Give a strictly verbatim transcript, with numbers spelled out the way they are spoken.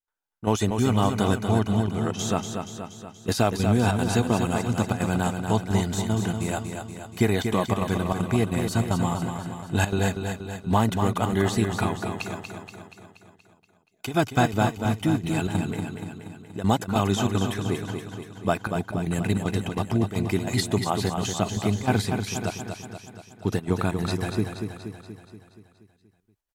Nousin yölautalle Port Mulberissa ja saavuin myöhään seuraavana iltapäivänä Bodleian Snowdonia kirjastoa palvelevaan pieneen satamaan lähelle Mindbrook Undersea-kaupunkia. Kevätpäivä oli tyyni ja lämmin, ja matka oli sujunut hyvin, vaikka nukkuminen rimoitetulla puupenkillä istuma-asennossa onkin kärsimystä, kuten jokainen sitä sitä.